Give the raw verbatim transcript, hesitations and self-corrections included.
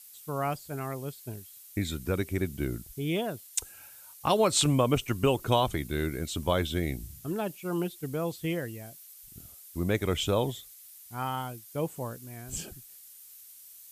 for us and our listeners. He's a dedicated dude. He is. I want some uh, Mister Bill coffee, dude, and some Visine. I'm not sure Mister Bill's here yet. Can we make it ourselves? Uh, go for it, man.